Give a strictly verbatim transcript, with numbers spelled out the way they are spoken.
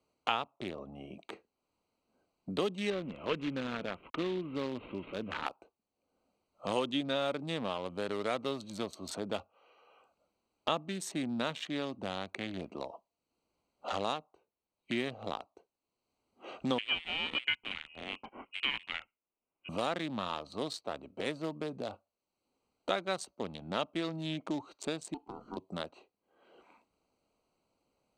a pilník. Do dielne hodinára vklzol sused had. Hodinár nemal veru radosť zo suseda, aby si našiel dáke jedlo. Hlad je hlad. No vari má zostať bez obeda, tak aspoň na pilníku chce si pochutnať.